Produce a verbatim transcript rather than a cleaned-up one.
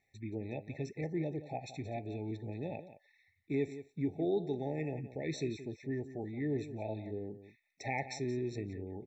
to be going up because every other cost you have is always going up. If you hold the line on prices for three or four years while your taxes and your